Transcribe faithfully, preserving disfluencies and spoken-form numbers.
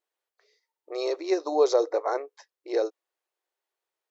N'hi havia dues al davant i al